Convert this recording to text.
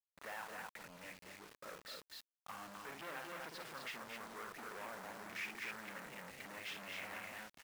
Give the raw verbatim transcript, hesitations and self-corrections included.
that way connected with folks. Um, but again, I feel like it's a function of where people are and the leadership journey and the connection they have.